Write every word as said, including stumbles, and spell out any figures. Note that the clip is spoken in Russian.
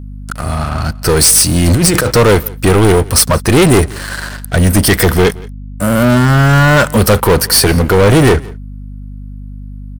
А, то есть и люди, которые впервые его посмотрели, они такие как бы вот так вот все время говорили.